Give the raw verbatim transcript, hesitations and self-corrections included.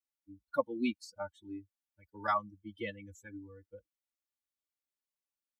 a couple weeks actually, like around the beginning of February. But